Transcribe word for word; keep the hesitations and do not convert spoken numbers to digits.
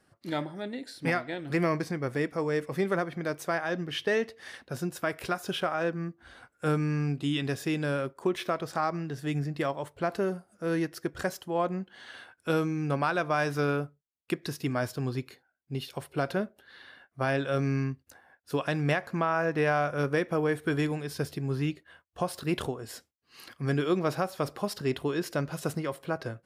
Ja, machen wir nächstes Mal, ja, gerne. Reden wir mal ein bisschen über Vaporwave. Auf jeden Fall habe ich mir da zwei Alben bestellt. Das sind zwei klassische Alben, ähm, die in der Szene Kultstatus haben. Deswegen sind die auch auf Platte äh, jetzt gepresst worden. Ähm, normalerweise gibt es die meiste Musik nicht auf Platte, weil ähm, so ein Merkmal der äh, Vaporwave-Bewegung ist, dass die Musik post-retro ist. Und wenn du irgendwas hast, was post-retro ist, dann passt das nicht auf Platte.